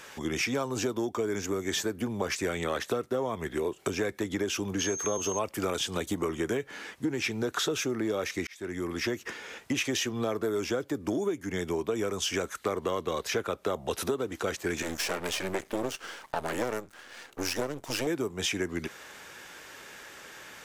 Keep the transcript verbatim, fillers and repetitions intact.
Güneşi yalnızca Doğu Karadeniz bölgesinde dün başlayan yağışlar devam ediyor. Özellikle Giresun, Rize, Trabzon, Artvin arasındaki bölgede güneşin de kısa süreli yağış geçişleri görülecek. İç kesimlerde ve özellikle Doğu ve Güneydoğu'da yarın sıcaklıklar daha da artacak. Hatta batıda da birkaç derece yükselmesini bekliyoruz. Ama yarın rüzgarın kuzeye dönmesiyle birlikte